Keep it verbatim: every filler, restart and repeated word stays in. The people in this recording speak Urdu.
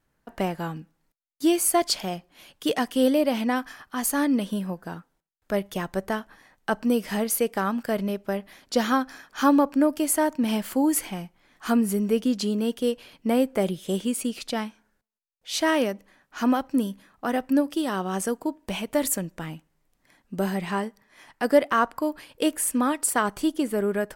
پیغام۔ یہ سچ ہے کہ اکیلے رہنا آسان نہیں ہوگا، پر کیا پتہ اپنے گھر سے کام کرنے پر جہاں ہم اپنوں کے ساتھ محفوظ ہیں، ہم زندگی جینے کے نئے طریقے ہی سیکھ جائیں۔ شاید ہم اپنی اور اپنوں کی آوازوں کو بہتر سن پائیں۔ بہرحال، اگر آپ کو ایک سمارٹ ساتھی کی ضرورت